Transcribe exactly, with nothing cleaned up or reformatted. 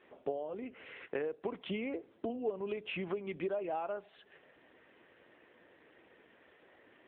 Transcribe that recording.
Poli, é, porque o ano letivo em Ibiraiaras